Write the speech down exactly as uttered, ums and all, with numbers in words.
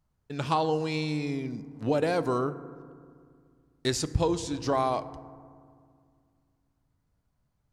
in Halloween whatever is supposed to drop